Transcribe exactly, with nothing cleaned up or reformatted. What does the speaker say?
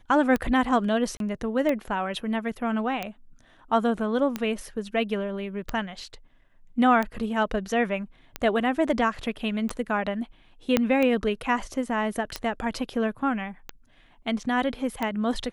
Oliver could not help noticing that the withered flowers were never thrown away, although the little vase was regularly replenished. Nor could he help observing that whenever the doctor came into the garden, he invariably cast his eyes up to that particular corner, and nodded his head most